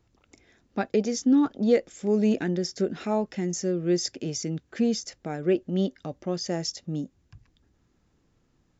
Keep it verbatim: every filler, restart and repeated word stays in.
but it is not yet fully understood how cancer risk is increased by red meat or processed meat.